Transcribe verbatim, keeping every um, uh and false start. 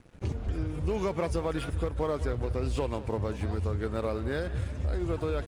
Długo pracowaliśmy w korporacjach, bo to z żoną prowadzimy to generalnie, także to jak